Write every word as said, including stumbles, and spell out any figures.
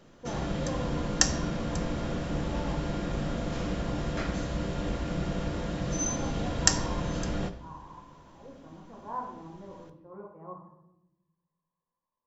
Yo lo que hago es